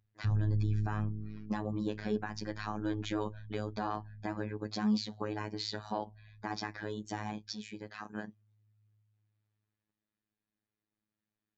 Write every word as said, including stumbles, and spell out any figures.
讨论的地方。那我们也可以把这个讨论就留到待会如果张医师回来的时候，大家可以再继续的讨论。